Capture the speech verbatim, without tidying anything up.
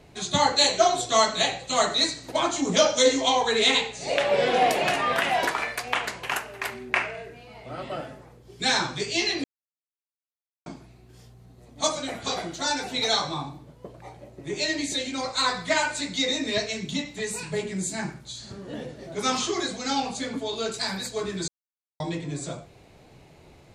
To start that, don't start that, start this. Why don't you help where you already at? Now, the enemy, huffing and puffing, trying to figure it out, Mama. The enemy said, you know what, I got to get in there and get this bacon sandwich. Because I'm sure this went on, Tim, for a little time. This wasn't in the I'm making this up.